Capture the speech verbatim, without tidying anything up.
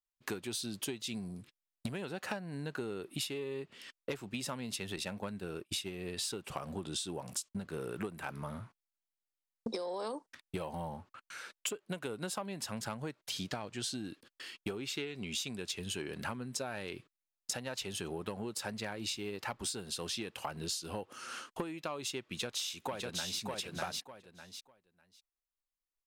个就是最近你们有在看那个一些 F B 上面潜水相关的一些社团或者是网那个论坛吗？有哦，有哦。最那个那上面常常会提到，就是有一些女性的潜水员，她们在参加潜水活动或者参加一些她不是很熟悉的团的时候，会遇到一些比较奇怪的男性的前伴。